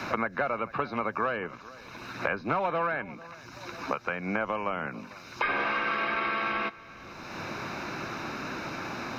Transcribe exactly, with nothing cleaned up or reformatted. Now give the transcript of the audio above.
in the gut of the prison of the grave. There's no other end, but they never learn.